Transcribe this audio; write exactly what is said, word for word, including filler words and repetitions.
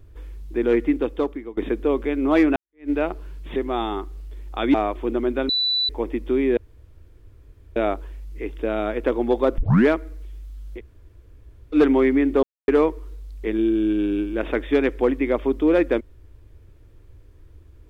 de los distintos tópicos que se toquen. No hay una agenda, SEMA había fundamentalmente constituida esta, esta convocatoria del movimiento obrero en las acciones políticas futuras y también